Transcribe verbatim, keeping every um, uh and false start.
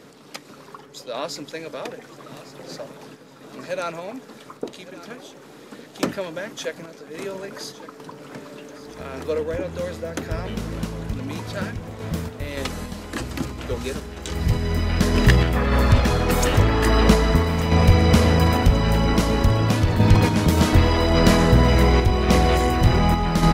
It's the awesome thing about it. So, head on home, keep in touch, keep coming back, checking out the video links. Uh, go to right outdoors dot com in the meantime, and go get them.